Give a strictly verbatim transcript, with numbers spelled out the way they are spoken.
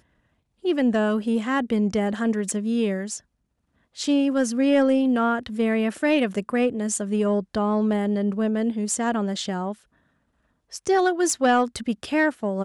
even though he had been dead hundreds of years. She was really not very afraid of the greatness of the old doll men and women who sat on the shelf. Still, it was well to be careful